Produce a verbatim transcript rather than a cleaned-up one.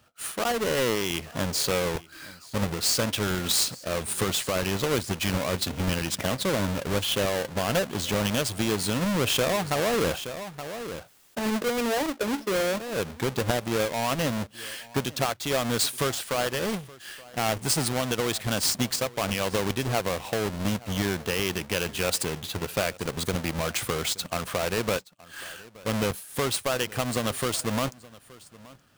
Friday. And so one of the centers of First Friday is always the Juneau Arts and Humanities Council, and Rochelle Bonnet is joining us via Zoom. Rochelle, how are you? Rochelle, how are you? I'm doing well, thank you. Good. Good to have you on, and good to talk to you on this First Friday. Uh, this is one that always kind of sneaks up on you, although we did have a whole leap year day to get adjusted to the fact that it was going to be March first on Friday. But when the First Friday comes on the first of the month,